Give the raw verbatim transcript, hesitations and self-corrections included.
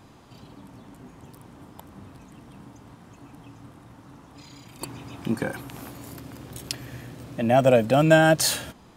Okay. And now that I've done that,